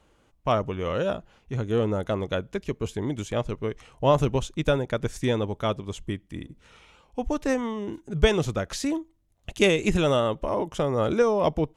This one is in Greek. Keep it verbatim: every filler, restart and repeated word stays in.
Πάρα πολύ ωραία. Είχα καιρό να κάνω κάτι τέτοιο. Προς τιμή τους, ο άνθρωπος ήταν κατευθείαν από κάτω από το σπίτι. Οπότε μπαίνω στο ταξί και ήθελα να πάω, ξαναλέω, από